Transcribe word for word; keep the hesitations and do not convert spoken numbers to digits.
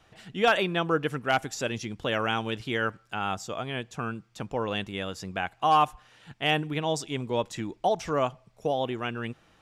You got a number of different graphics settings you can play around with here. Uh, so I'm going to turn temporal anti-aliasing back off. And we can also even go up to ultra quality rendering.